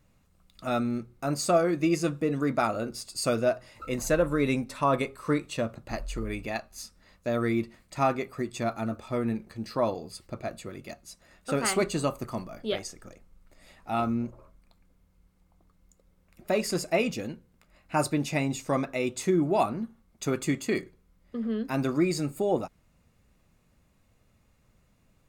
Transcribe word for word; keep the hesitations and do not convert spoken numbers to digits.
Um, and so these have been rebalanced so that instead of reading target creature perpetually gets, they read target creature and opponent controls perpetually gets. So okay. it switches off the combo, yeah. basically. Um, Faceless Agent has been changed from a two one to a two two. Mm-hmm. And the reason for that